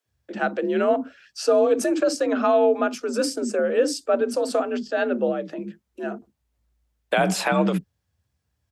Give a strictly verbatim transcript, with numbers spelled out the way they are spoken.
happen, you know? So it's interesting how much resistance there is, but it's also understandable, I think. Yeah. That's how the